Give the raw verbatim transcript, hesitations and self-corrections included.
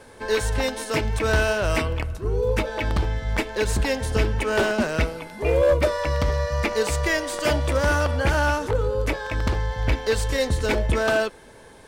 It's Kingston twelve. Ruben. It's Kingston twelve. Ruben. It's Kingston twelve now. Ruben. It's Kingston twelve.